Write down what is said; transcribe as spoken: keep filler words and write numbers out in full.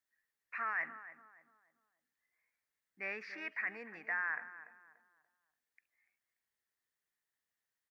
반. 네 시 반입니다.